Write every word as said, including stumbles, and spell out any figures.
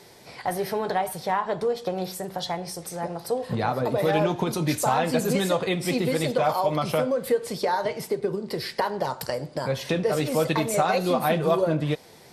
Also die fünfunddreißig Jahre durchgängig sind wahrscheinlich sozusagen noch so. Ja, aber, aber ich wollte ja, nur kurz um die Zahlen. Sie das ist wissen, mir noch eben wichtig, wenn ich darf, Frau Mascher. fünfundvierzig Jahre ist der berühmte Standardrentner. Das stimmt, das aber ich wollte die Zahlen nur einordnen, die